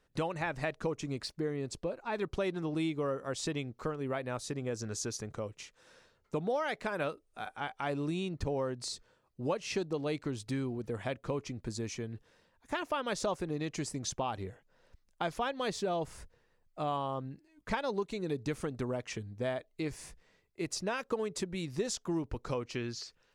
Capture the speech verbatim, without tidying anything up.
don't have head coaching experience, but either played in the league or are sitting currently right now, sitting as an assistant coach. The more I kind of I, I lean towards what should the Lakers do with their head coaching position, I kind of find myself in an interesting spot here. I find myself um, kind of looking in a different direction, that if it's not going to be this group of coaches,